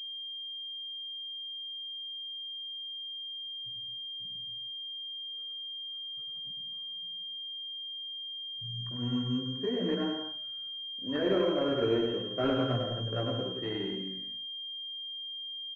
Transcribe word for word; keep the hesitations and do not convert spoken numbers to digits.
Mm, sí, mira, mira, yo alguna vez lo he hecho, tal vez no tan temprano, pero sí,